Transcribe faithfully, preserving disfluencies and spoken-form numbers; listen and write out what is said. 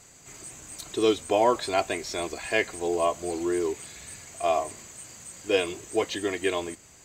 to those barks, and I think it sounds a heck of a lot more real um, than what you're going to get on the